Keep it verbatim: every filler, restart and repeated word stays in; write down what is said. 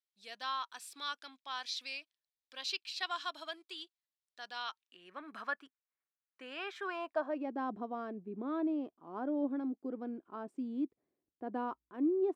यदा अस्माकं पार्श्वे प्रशिक्षवः भवन्ति तदा एवं भवति। तेषु एकः यदा भवान् विमाने आरोहणं कुर्वन् आसीत् तदा अन्यस्य